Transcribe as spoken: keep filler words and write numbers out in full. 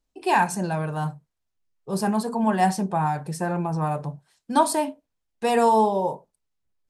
¿Y qué hacen, la verdad? O sea, no sé cómo le hacen para que sea más barato. No sé, pero